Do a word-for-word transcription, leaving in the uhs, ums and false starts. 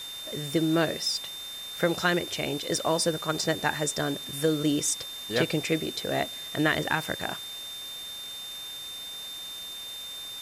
the most from climate change is also the continent that has done the least yeah. to contribute to it, and that is Africa.